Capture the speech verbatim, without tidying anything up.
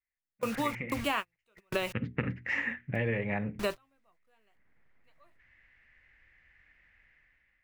คุณพูดทุกอย่างจดหมดเลยได้เลยงั้นเดี๋ยวต้อง